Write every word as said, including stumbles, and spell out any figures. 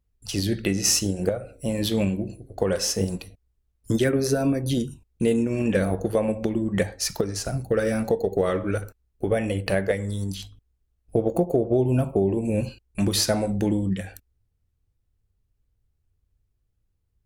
kizudde zisinga enzungu okukola ssente. Njalu z'amagi n'ennunda okuva mu bbuluuda sikozesa nkola ya nkoko kwalula kuba neetaaga nnyingi. Obukoko obw'olunaku olumu mbussa mu bbuluuda.